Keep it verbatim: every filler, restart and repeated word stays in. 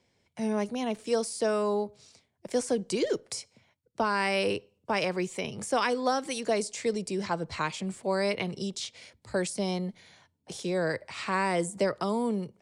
And you're like, man, I feel so, I feel so duped by by everything. So I love that you guys truly do have a passion for it, and each person here has their own